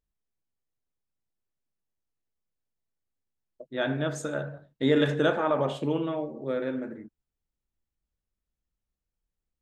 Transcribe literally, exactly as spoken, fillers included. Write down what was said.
يعني نفس، هي الاختلاف على برشلونة وريال مدريد.